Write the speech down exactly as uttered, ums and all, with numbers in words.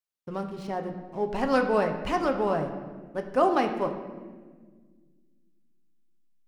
The monkey shouted, "Oh, peddler boy, peddler boy, let go my foot!"